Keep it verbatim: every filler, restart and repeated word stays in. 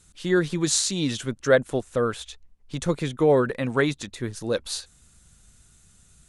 Here he was seized with dreadful thirst. He took his gourd and raised it to his lips.